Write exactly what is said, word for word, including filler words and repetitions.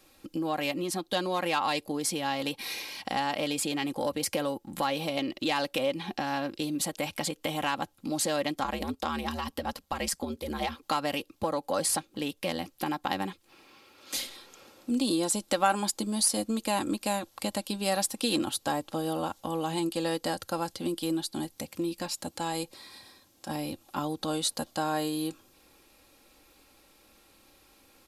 nuoria, niin sanottuja nuoria aikuisia, eli, ää, eli siinä niin kuin opiskeluvaiheen jälkeen ää, ihmiset ehkä sitten heräävät museoiden tarjontaan ja lähtevät pariskuntina ja kaveriporukoissa liikkeelle tänä päivänä. Niin, ja sitten varmasti myös se, että mikä, mikä ketäkin vierasta kiinnostaa, että voi olla, olla henkilöitä, jotka ovat hyvin kiinnostuneet tekniikasta tai, tai autoista tai